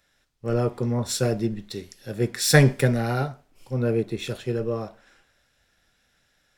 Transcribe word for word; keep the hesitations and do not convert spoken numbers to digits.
Voilà comment ça a débuté, avec cinq canards qu'on avait été chercher là-bas